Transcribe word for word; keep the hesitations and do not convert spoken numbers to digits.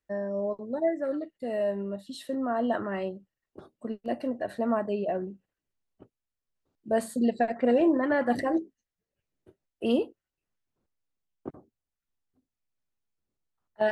أه والله عايزة أقولك، أه مفيش فيلم علق معايا. كلها كانت أفلام عادية قوي. بس اللي فاكراه إن أنا دخلت. إيه؟